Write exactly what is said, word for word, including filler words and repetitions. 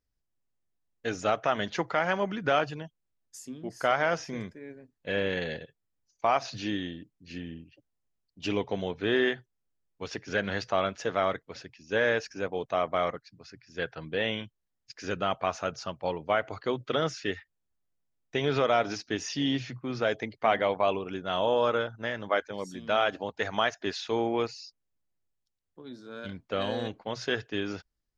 Exatamente. O carro é a mobilidade, né? Sim, O carro sim, é com assim, certeza. é fácil de, de, de locomover. Você quiser ir no restaurante, você vai a hora que você quiser. Se quiser voltar, vai a hora que você quiser também. Se quiser dar uma passada de São Paulo, vai, porque o transfer tem os horários específicos, aí tem que pagar o valor ali na hora, né? Não vai ter Sim, mobilidade, vão ter mais pessoas. pois é. Então, É, com certeza.